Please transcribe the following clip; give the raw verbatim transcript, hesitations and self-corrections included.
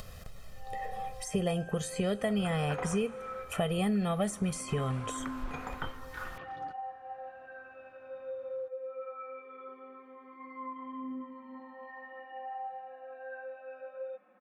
Si la incursió tenia èxit, farien noves missions.